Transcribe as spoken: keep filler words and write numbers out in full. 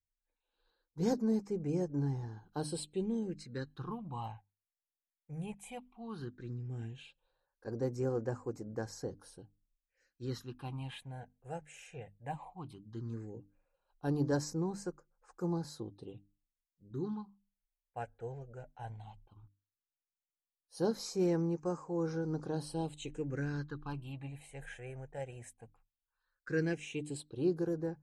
Бедная ты, бедная, а со спиной у тебя труба. Не те позы принимаешь, когда дело доходит до секса. Если, конечно, вообще доходит до него, а не до сносок в Камасутре, думал патологоанатом. Совсем не похоже на красавчика брата погибель всех швей-мотористок. Крановщица с пригорода